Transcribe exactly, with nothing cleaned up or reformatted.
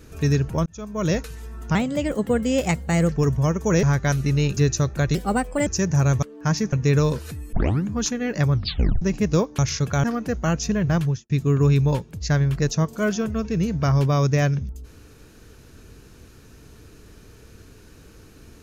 ফ্রিজের পঞ্চম বলে ফাইন লেগের উপর দিয়ে এক পায়ের উপর ভর করে হাকান তিনি যে ছক্কাটি অবাক করেছে ধারাবাহিক হাসি তাদেরও। রহিম হোসেনের এমন দেখে তো হাস্যকর থামাতে পারছিলেন না মুশফিকুর রহিমও। শামীমকে ছক্কার জন্য তিনি বাহবাও দেন।